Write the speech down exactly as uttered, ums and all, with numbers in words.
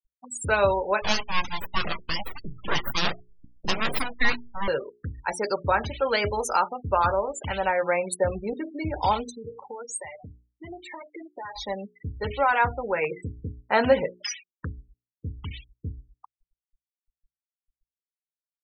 So what I took a bunch of the labels off of bottles and then I arranged them beautifully onto the corset in an attractive fashion that brought out the waist and the hips.